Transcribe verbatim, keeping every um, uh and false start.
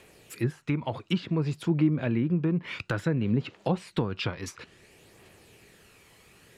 ist, dem auch ich, muss ich zugeben, erlegen bin, dass er nämlich Ostdeutscher ist.